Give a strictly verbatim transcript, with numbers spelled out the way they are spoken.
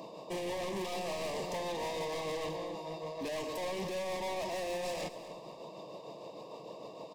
وما طغى لقد رأى